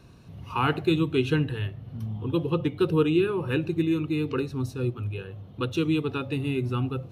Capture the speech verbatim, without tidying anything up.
Heart के जो patient हैं उनको बहुत दिक्कत हो रही है और हेल्थ के लिए उनकी एक बड़ी समस्या ही बन गया है। बच्चे भी ये बताते हैं एग्ज़ाम का